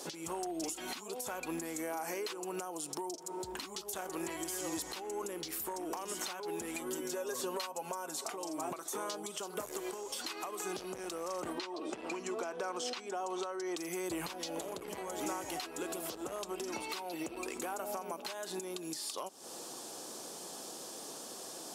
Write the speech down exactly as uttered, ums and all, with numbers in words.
Behold, you the type of nigga I hated when I was broke. You the type of nigga see this pole and be froze. I'm the type of nigga get jealous and rob him out his clothes. By the time you jumped off the porch, I was in the middle of the road. When you got down the street, I was already headed home. On the porch knocking, looking for love, but it was gone. They gotta find my passion in these songs.